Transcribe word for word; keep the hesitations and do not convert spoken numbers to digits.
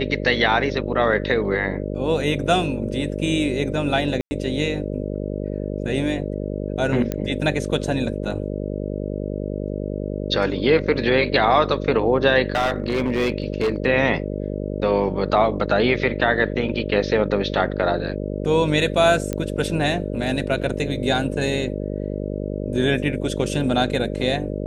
की तैयारी से पूरा बैठे हुए हैं। ओ एकदम जीत की एकदम लाइन लगनी चाहिए सही में, और जीतना किसको अच्छा नहीं लगता। चलिए फिर जो है कि आओ तो फिर हो जाए का गेम जो है कि खेलते हैं। तो बताओ बताइए फिर क्या कहते हैं कि कैसे मतलब स्टार्ट करा जाए। तो मेरे पास कुछ प्रश्न हैं, मैंने प्राकृतिक विज्ञान से रिलेटेड कुछ क्वेश्चन बना के रखे हैं।